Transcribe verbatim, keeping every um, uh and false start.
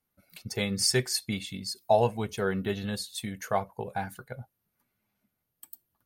contains six species, all of which are indigenous to tropical Africa.